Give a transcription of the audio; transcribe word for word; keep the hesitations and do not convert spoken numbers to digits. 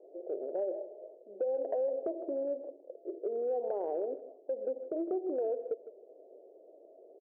thing, right? Then also keep in your mind the distinctiveness